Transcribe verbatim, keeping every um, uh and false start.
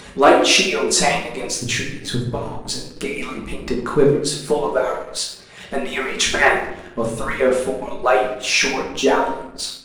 Light shields hang against the trees with bows and gaily painted quivers full of arrows, and near each man are three or four light, short javelins.